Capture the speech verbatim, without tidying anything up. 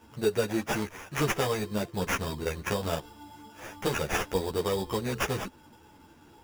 Wiedza dzieci została jednak mocno ograniczona. To zaś spowodowało konieczność